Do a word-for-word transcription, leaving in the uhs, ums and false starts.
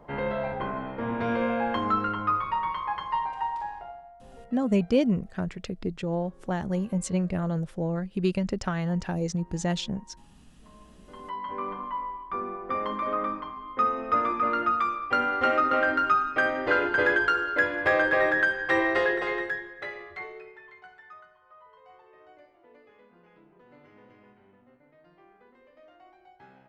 No, they didn't, contradicted Joel flatly, and sitting down on the floor, he began to tie and untie his new possessions.